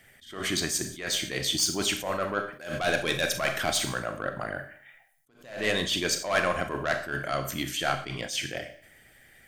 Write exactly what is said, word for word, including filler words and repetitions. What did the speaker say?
Groceries I said yesterday. She said, what's your phone number? And by the way, that's my customer number at Meijer. Put that in, and she goes, oh, I don't have a record of you shopping yesterday.